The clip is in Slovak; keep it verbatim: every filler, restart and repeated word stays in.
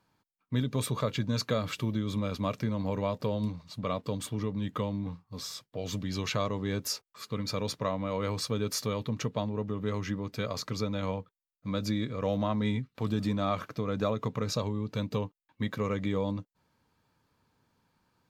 Milí poslucháči, dneska v štúdiu sme s Martinom Horvátom, s bratom, služobníkom z Pozby zo Šároviec, s ktorým sa rozprávame o jeho svedectve, o tom, čo Pán urobil v jeho živote a skrze neho medzi Rómami po dedinách, ktoré ďaleko presahujú tento mikroregión.